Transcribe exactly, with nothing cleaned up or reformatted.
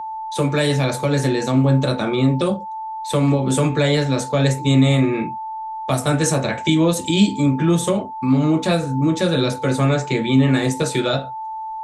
son playas a las cuales se les da un buen tratamiento, son, son playas las cuales tienen bastantes atractivos y incluso muchas, muchas de las personas que vienen a esta ciudad